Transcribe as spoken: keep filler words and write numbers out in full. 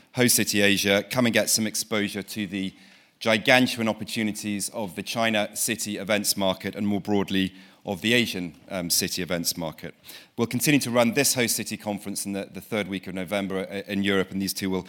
host city Asia, come and get some exposure to the gigantuan opportunities of the China city events market and more broadly of the Asian um, city events market. We'll continue to run this host city conference in the, the third week of November in Europe, and these two will